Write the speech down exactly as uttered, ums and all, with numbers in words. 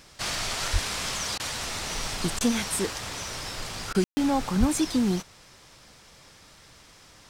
いちがつ、冬のこの時期に